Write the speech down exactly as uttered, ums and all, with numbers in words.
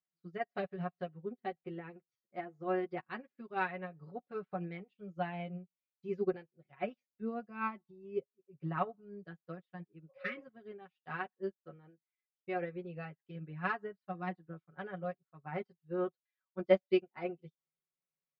zu sehr zweifelhafter Berühmtheit gelangt. Er soll der Anführer einer Gruppe von Menschen sein, die sogenannten Reichsbürger, die glauben, dass Deutschland eben kein souveräner Staat ist, sondern mehr oder weniger als GmbH selbst verwaltet oder von anderen Leuten verwaltet wird und deswegen eigentlich